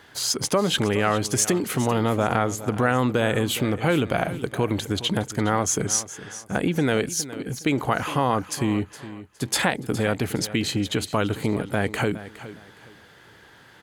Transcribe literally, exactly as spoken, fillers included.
astonishingly, are as distinct from one another as the brown bear is from the polar bear, according to this genetic analysis, uh, even though it's it's been quite hard to detect that they are different species just by looking at their coat.